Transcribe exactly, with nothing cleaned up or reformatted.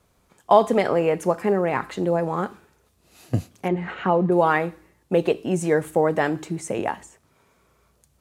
Ultimately, it's what kind of reaction do I want? And how do I make it easier for them to say yes?